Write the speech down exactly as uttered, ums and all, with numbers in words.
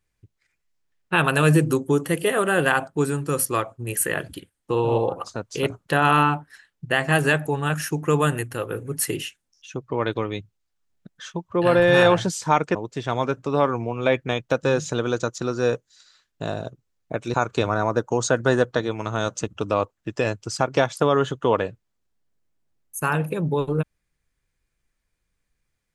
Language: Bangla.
হ্যাঁ, মানে ওই যে দুপুর থেকে ওরা রাত পর্যন্ত স্লট নিছে আর কি। তো ও আচ্ছা আচ্ছা। এটা দেখা যায় কোনো এক শুক্রবার নিতে হবে, বুঝছিস? শুক্রবারে করবি? আহ, শুক্রবারে হ্যাঁ। অবশ্য স্যারকে বুঝছিস, আমাদের তো ধর মুনলাইট নাইটটাতে ছেলেপেলে চাচ্ছিল যে অ্যাটলিস্ট স্যারকে মানে আমাদের কোর্স অ্যাডভাইজারটাকে মনে হয় হচ্ছে একটু দাওয়াত দিতে, তো স্যারকে আসতে পারবে শুক্রবারে? স্যারকে বললাম